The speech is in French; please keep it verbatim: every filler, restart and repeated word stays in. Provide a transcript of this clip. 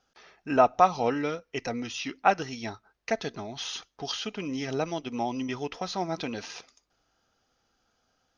La parole est à Monsieur Adrien Quatennens, pour soutenir l'amendement numéro trois cent vingt-neuf.